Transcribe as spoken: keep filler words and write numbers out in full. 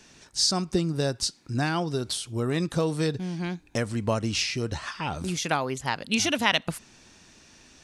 something that's now that we're in COVID, mm-hmm. everybody should have. You should always have it. You should have had it before.